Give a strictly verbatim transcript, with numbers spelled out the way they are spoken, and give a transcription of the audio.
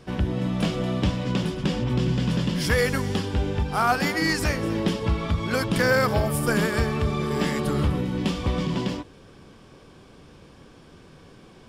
Chez nous, à l'Élysée, le cœur en fait